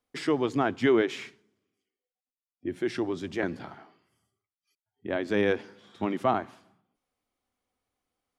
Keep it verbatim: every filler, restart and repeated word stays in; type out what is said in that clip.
The official was not Jewish. The official was a Gentile. Yeah, Isaiah twenty-five.